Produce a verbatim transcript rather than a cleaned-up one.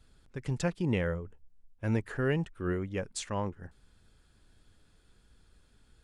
The Kentucky narrowed, and the current grew yet stronger.